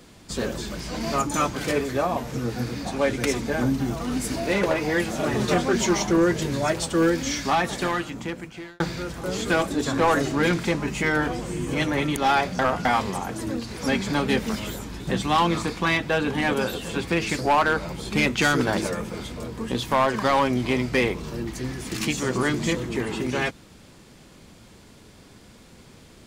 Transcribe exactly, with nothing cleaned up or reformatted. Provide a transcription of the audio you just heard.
It's not complicated at all. It's a way to get it done. Anyway, here's the plan. Temperature storage and light storage. Light storage and temperature. Sto the storage room temperature in any light or out of light. Makes no difference. As long as the plant doesn't have a sufficient water, can't germinate as far as growing and getting big. Keep it at room temperature so you don't have